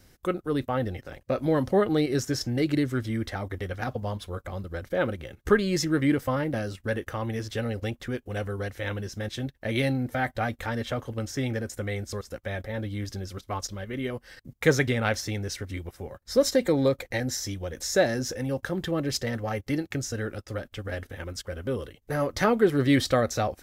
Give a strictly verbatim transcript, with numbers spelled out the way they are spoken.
couldn't really find anything. But more importantly is this negative review Tauga did of Applebaum's work on the Red Famine again. Pretty easy review to find, as Reddit communists generally link to it whenever Red Famine is mentioned. Again, in fact, I kinda chuckled when seeing that it's the main source that Bad Panda used in his response to my video, because again, I've seen this review before. So let's take a look and see what it says, and you'll come to understand why I didn't consider it a threat to Red Famine's credibility. Now, Tauga's review starts out